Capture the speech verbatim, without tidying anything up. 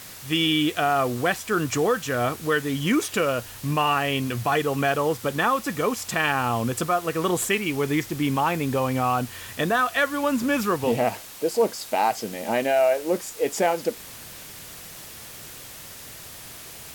the uh, western Georgia where they used to mine vital metals, but now it's a ghost town. It's about like a little city where there used to be mining going on, and now everyone's miserable. Yeah, this looks fascinating. I know, it looks, it sounds... De-